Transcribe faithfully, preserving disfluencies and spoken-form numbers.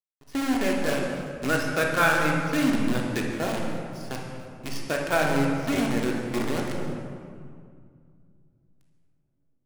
Царь на стакане дзынь натыкается, и стаканы дзынь разбивают.